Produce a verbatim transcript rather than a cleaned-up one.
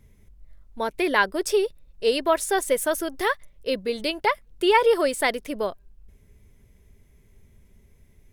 ମତେ ଲାଗୁଛି ଏଇ ବର୍ଷ ଶେଷ ସୁଦ୍ଧା ଏ ବିଲ୍ଡିଂଟା ତିଆରି ହୋଇସାରିଥିବ ।